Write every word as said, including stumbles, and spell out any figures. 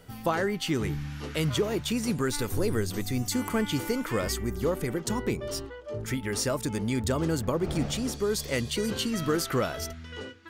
Fiery chili. Enjoy a cheesy burst of flavors between two crunchy thin crusts with your favorite toppings. Treat yourself to the new Domino's Barbecue Cheese Burst and Chili Cheese Burst crust.